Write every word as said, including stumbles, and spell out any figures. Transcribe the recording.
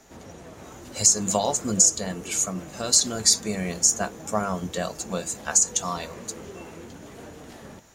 His involvement stemmed from a personal experience that Brown dealt with as a child.